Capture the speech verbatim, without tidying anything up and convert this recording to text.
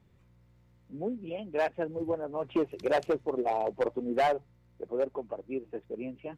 Muy bien, gracias, muy buenas noches. Gracias por la oportunidad de poder compartir esta experiencia.